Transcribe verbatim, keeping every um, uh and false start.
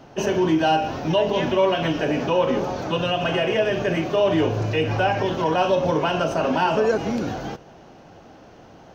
de seguridad no controlan el territorio, donde la mayoría del territorio está controlado por bandas armadas.